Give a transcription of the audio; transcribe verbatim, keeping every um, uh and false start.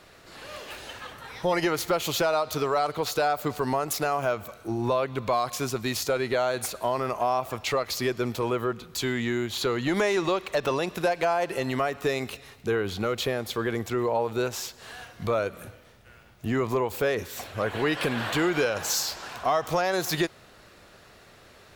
I want to give a special shout out to the Radical staff who for months now have lugged boxes of these study guides on and off of trucks to get them delivered to you. So you may look at the length of that guide and you might think there is no chance we're getting through all of this, but you have little faith. Like, we can do this. Our plan is to get